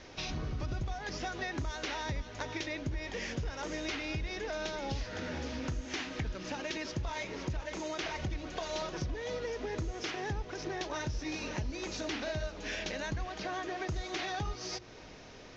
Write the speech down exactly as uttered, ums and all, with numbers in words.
For the first time in my life, I can admit that I really needed her. Cause I'm tired of this fight, tired of going back and forth. It's mainly with myself, cause now I see I need some help. And I know I tried everything else.